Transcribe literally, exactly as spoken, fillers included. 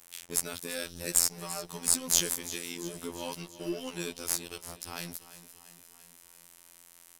ist nach der letzten Wahl Kommissionschefin der E U geworden, ohne dass ihre Parteien